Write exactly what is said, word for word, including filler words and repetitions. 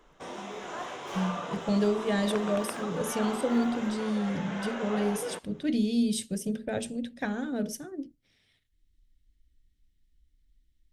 E quando eu viajo, eu gosto, assim, eu não sou muito de, de rolês, tipo, turístico, assim, porque eu acho muito caro, sabe?